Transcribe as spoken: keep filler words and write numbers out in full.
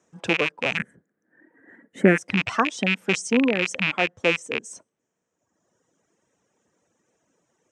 to work with. She has compassion for seniors in hard places.